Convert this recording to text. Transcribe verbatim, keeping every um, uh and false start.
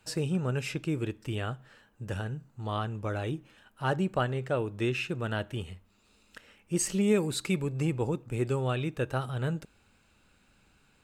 से ही मनुष्य की वृत्तियाँ धन, मान, बड़ाई आदि पाने का उद्देश्य बनाती हैं। इसलिए उसकी बुद्धि बहुत भेदों वाली तथा अनंत